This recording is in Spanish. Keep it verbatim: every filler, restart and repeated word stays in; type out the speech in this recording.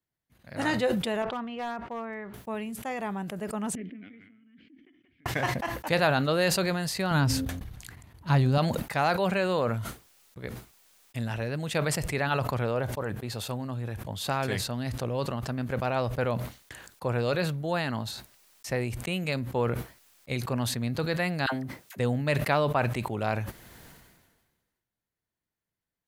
Era... Bueno, yo, yo era tu amiga por, por Instagram antes de conocerte. Fíjate, hablando de eso que mencionas, ayuda cada corredor, porque en las redes muchas veces tiran a los corredores por el piso, son unos irresponsables, sí. son esto, lo otro, no están bien preparados, pero corredores buenos se distinguen por el conocimiento que tengan de un mercado particular.